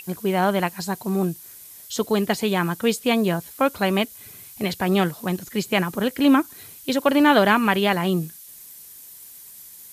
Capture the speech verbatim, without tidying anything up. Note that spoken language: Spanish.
el cuidado de la casa común. Su cuenta se llama Christian Youth for Climate, en español Juventud Cristiana por el Clima, y su coordinadora María Laín.